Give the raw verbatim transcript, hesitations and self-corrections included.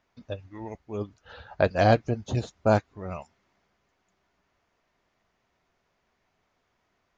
and grew up with an Adventist background.